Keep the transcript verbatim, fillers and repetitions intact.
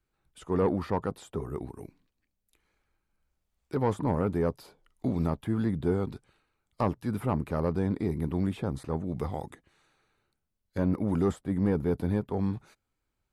skulle ha orsakat större oro. Det var snarare det att onaturlig död alltid framkallade en egendomlig känsla av obehag. En olustig medvetenhet om